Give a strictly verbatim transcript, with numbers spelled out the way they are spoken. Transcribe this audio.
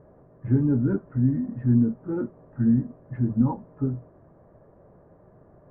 Je ne veux plus, je ne peux plus, je n'en peux.